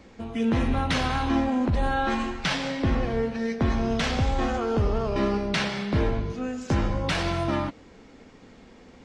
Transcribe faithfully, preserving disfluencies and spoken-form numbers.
Pilih mama muda.